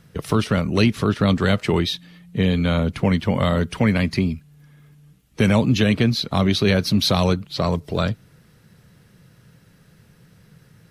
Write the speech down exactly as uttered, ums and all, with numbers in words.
a first round, late first round draft choice in uh, twenty nineteen. Then Elton Jenkins obviously had some solid, solid play.